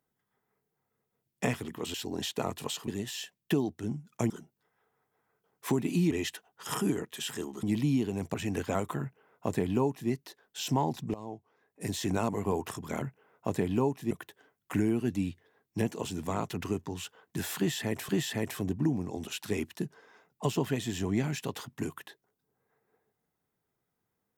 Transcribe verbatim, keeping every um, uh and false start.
Eigenlijk was ze al in staat was geweest tulpen, anjeren. Voor de ierist geur te schilderen. Juwelieren en pas in de ruiker had hij loodwit, smaltblauw en cinnaberrood gebruikt. Had hij loodwit kleuren die, net als de waterdruppels, de frisheid, frisheid van de bloemen onderstreepten, alsof hij ze zojuist had geplukt.